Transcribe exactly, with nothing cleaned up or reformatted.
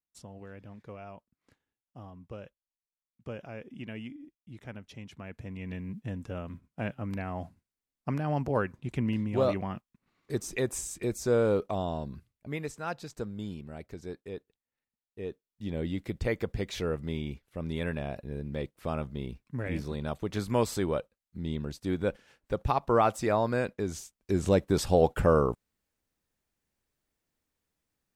where I don't go out. Um, but, but I, you know, you, you kind of changed my opinion, and, and, um, I, I'm now, I'm now on board. You can meme me well, all you want. It's, it's, it's a, um, I mean, it's not just a meme, right? Cause it, it, it, you know, you could take a picture of me from the internet and then make fun of me right. easily enough, which is mostly what memers do. The, the paparazzi element is, is like this whole curve.